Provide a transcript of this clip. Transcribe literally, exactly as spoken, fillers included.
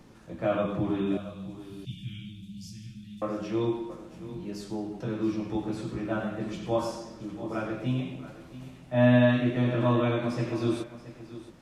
acaba por fora de jogo, e esse gol traduz um pouco a superioridade em termos de posse que o Braga tinha. Uh, e até o intervalo o Braga consegue fazer o